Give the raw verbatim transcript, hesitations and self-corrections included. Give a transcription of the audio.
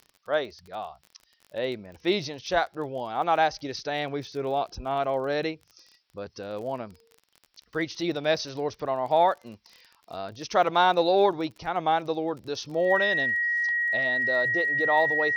Praise God. Amen. Ephesians chapter one. I'll not ask you to stand. We've stood a lot tonight already. But I uh, want to preach to you the message the Lord's put on our heart. And uh, just try to mind the Lord. We kind of minded the Lord this morning and, and uh, didn't get all the way